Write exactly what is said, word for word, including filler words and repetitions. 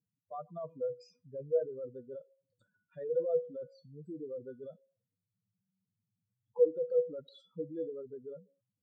Patna floods, Ganga river దగ్గర, Hyderabad floods Musi river దగ్గర, Kolkata floods Hooghly river దగ్గర,